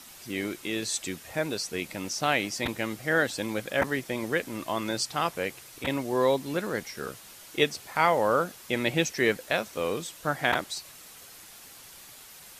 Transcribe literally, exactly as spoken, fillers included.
Matthew is stupendously concise in comparison with everything written on this topic in world literature. Its power in the history of ethos, perhaps,